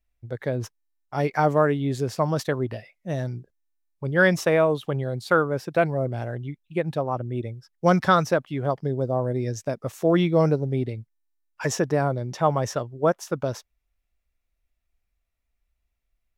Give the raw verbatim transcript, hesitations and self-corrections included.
because I, I've already used this almost every day. And when you're in sales, when you're in service, it doesn't really matter. And you, you get into a lot of meetings. One concept you helped me with already is that before you go into the meeting, I sit down and tell myself, what's the best